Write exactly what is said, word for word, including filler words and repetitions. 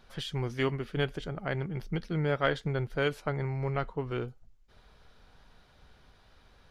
Das Geographische Museum befindet sich an einem ins Mittelmeer reichenden Felshang in Monaco-Ville.